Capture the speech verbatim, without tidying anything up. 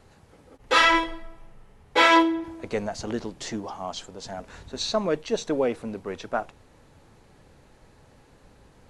Again, that's a little too harsh for the sound. So somewhere just away from the bridge, about